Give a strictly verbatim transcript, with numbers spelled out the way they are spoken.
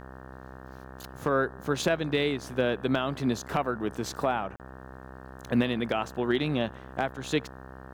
For for seven days, the, the mountain is covered with this cloud. And then in the gospel reading, uh, after six